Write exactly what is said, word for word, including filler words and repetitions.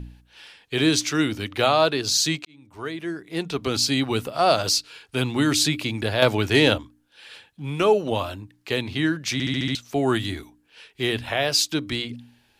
It is true that God is seeking greater intimacy with us than we're seeking to have with Him. No one can hear Jesus for you. It has to be